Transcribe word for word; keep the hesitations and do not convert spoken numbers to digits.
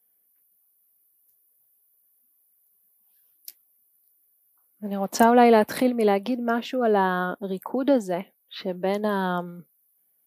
אני רוצה אולי להתחיל מלהגיד משהו על הריקוד הזה, שבין